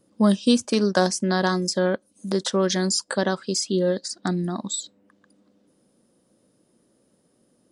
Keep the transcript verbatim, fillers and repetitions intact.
When he still does not answer, the Trojans cut off his ears and nose.